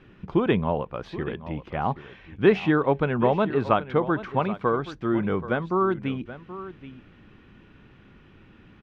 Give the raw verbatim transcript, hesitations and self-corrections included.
including all of us here at Decal. This year, open enrollment is October twenty-first through November the